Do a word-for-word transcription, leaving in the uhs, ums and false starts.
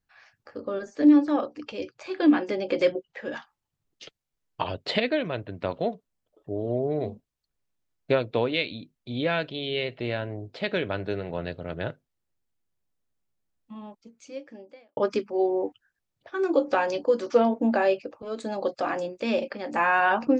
그걸 쓰면서 이렇게 책을 만드는 게 내 목표야. 아, 책을 만든다고? 오, 그냥 너의 이, 이야기에 대한 책을 만드는 거네, 그러면? 어, 그치. 근데 어디 뭐 파는 것도 아니고 누군가에게 보여주는 것도 아닌데 그냥 나